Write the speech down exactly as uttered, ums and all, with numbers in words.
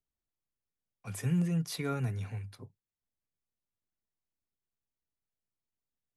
あ、全然違うな、日本と。